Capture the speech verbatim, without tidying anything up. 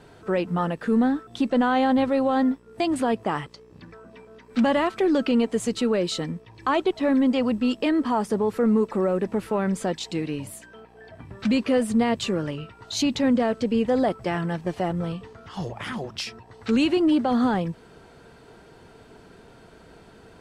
Operate Monokuma, keep an eye on everyone, things like that. But after looking at the situation, I determined it would be impossible for Mukuro to perform such duties. Because naturally, she turned out to be the letdown of the family. Oh, ouch! Leaving me behind